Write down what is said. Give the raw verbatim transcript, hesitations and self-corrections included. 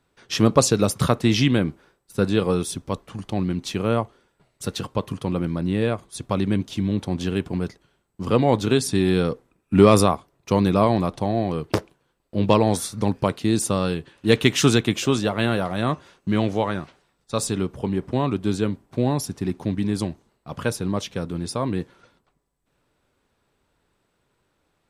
Je sais même pas s'il y a de la stratégie même. C'est-à-dire, euh, c'est pas tout le temps le même tireur. Ça tire pas tout le temps de la même manière. C'est pas les mêmes qui montent, on dirait, pour mettre. Vraiment, on dirait, c'est euh, le hasard. Tu vois, on est là, on attend, euh, on balance dans le paquet. Ça, il y a quelque chose, il y a quelque chose, il y a rien, il y a rien, mais on voit rien. Ça, c'est le premier point. Le deuxième point, c'était les combinaisons. Après, c'est le match qui a donné ça, mais